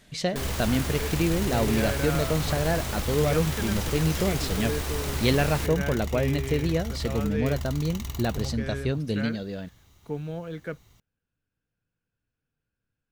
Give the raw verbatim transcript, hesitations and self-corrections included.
Moisés también prescribe la obligación de consagrar a todo varón primogénito al Señor, y es la razón por la cual en este día se conmemora también la presentación del niño Dios. Como el